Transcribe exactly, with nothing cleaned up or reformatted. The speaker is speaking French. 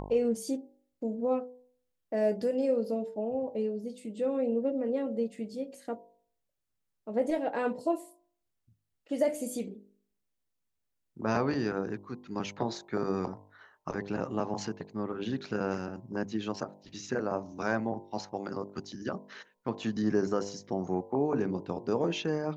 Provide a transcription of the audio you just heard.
et aussi pouvoir euh, donner aux enfants et aux étudiants une nouvelle manière d'étudier qui sera, on va dire, un prof plus accessible. Bah oui, euh, écoute, moi je pense que avec la- l'avancée technologique, la- l'intelligence artificielle a vraiment transformé notre quotidien. Comme tu dis, les assistants vocaux, les moteurs de recherche,